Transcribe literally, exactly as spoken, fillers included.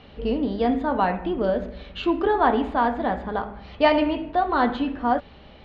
केणी यांचा वाढदिवस शुक्रवारी साजरा झाला। या निमित्त माजी खासदार